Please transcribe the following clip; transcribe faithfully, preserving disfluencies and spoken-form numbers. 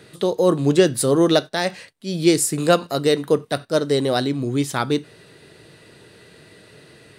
तो और मुझे ज़रूर लगता है कि ये सिंघम अगेन को टक्कर देने वाली मूवी साबित